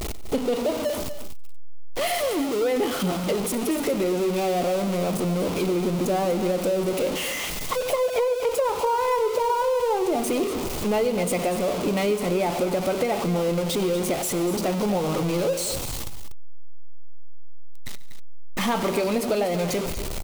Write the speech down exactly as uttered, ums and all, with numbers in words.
Y bueno, el chiste es que después me agarraron un megáfono y les empezaba a decir a todos de que ¡ay, ay, ay, ay, así! Nadie me hacía caso y nadie salía, porque aparte era como de noche y yo decía, ¿seguro están como dormidos? Ajá, porque una escuela de noche